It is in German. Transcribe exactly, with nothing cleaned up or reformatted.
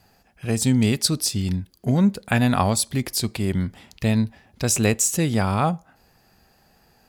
Resümee zu ziehen und einen Ausblick zu geben, denn das letzte Jahr